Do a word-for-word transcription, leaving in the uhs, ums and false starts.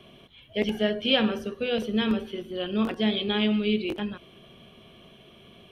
Yagize ati “Amasoko yose ni amasezerano ajyanye n'ayo muri leta nta.